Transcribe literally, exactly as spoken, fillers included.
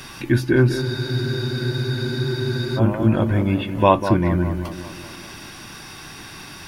ist es und unabhängig wahrzunehmen.